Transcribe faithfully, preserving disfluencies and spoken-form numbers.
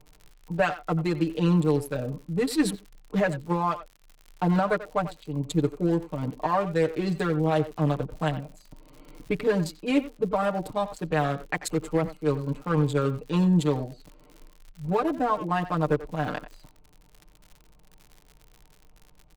that of the, the angels, though, this is has brought another question to the forefront. Are there, is there life on other planets? Because if the Bible talks about extraterrestrials in terms of angels, what about life on other planets?